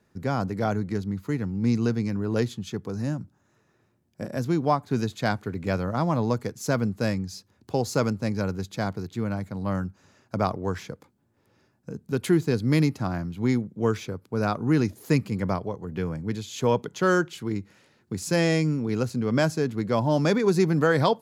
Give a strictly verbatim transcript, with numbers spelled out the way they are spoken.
God, the God who gives me freedom, me living in relationship with him. As we walk through this chapter together, I want to look at seven things, pull seven things out of this chapter that you and I can learn about worship. The truth is, many times we worship without really thinking about what we're doing. We just show up at church, we we sing, we listen to a message, we go home. Maybe it was even very helpful.